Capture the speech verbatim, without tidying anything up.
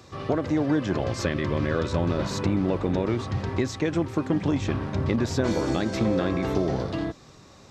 One of the original Sanderbone, Arizona steam locomotives is scheduled for completion in December nineteen ninety-four.